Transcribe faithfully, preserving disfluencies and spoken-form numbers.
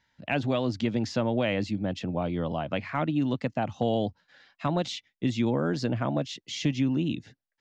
as well as giving some away, as you mentioned, while you're alive? Like, how do you look at that whole, how much is yours and how much should you leave?